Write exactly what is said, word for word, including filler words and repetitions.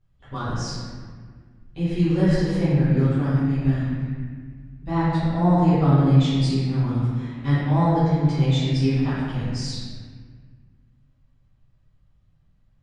Twas. If you lift a finger, you'll drive me back. Back to all the abominations you know of, and all the temptations you have kissed.